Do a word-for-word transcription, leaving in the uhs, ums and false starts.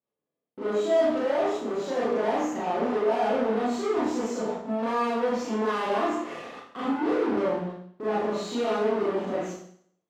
Nosotros, nosotras, cada uno y cada uno, somos esos magos y magas amando la poción de nuestra